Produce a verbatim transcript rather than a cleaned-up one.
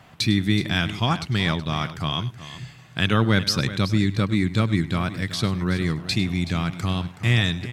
t v at hotmail dot com, and our website, w w w dot x zone radio t v dot com, and